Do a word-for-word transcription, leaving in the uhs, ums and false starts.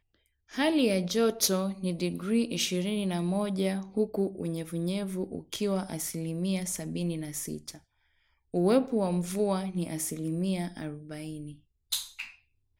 Hali ya joto ni digrii ishirini na moja huku unyevunyevu ukiwa asilimia sabini na sita. Uwepo wa mvua ni asilimia arobaini.